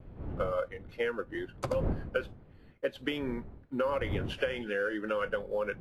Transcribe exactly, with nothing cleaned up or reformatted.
uh, in camera views. Well, it's, it's being naughty and staying there, even though I don't want it